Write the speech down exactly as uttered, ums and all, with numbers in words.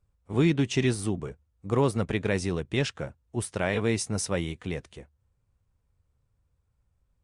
«Выйду через зубы», — грозно пригрозила Пешка, устраиваясь на своей клетке.